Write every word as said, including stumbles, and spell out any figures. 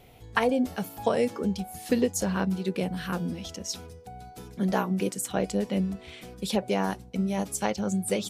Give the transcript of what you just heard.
all den Erfolg und die Fülle zu haben, die du gerne haben möchtest. Und darum geht es heute, denn ich habe ja im Jahr zweitausendsechzehn